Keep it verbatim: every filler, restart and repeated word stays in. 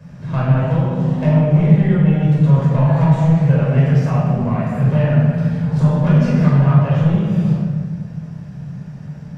Hi Michael, and we're here mainly to talk about Caution, the latest album by the band. So when is it coming out actually?